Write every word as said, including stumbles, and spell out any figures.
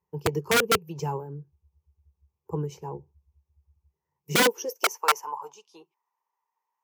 kiedykolwiek widziałem, pomyślał. Wziął wszystkie swoje samochodziki